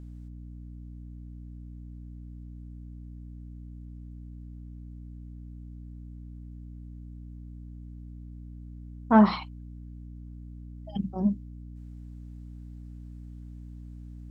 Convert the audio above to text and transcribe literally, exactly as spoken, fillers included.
唉，嗯。